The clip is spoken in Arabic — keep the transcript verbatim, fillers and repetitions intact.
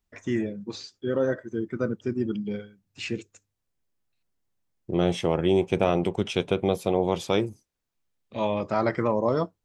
كتير يعني. بص، ايه رأيك كده نبتدي بالتيشيرت؟ ماشي، وريني كده عندكم تيشيرتات مثلا اوفر سايز. اه، تعالى كده ورايا.